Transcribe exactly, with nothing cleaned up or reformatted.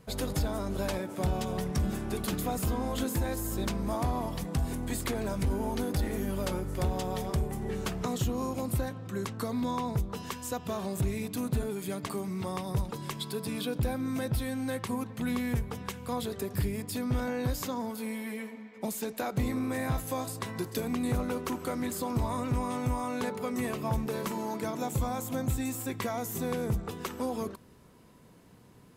Je te retiendrai pas. De toute façon je sais c'est mort, puisque l'amour ne dure pas. Un jour on ne sait plus comment, ça part en vrille, tout devient commun. Je te dis je t'aime mais tu n'écoutes plus. Quand je t'écris tu me laisses en vue. On s'est abîmé à force de tenir le coup, comme ils sont loin, loin, loin les premiers rendez-vous. On garde la face même si c'est cassé. On rec...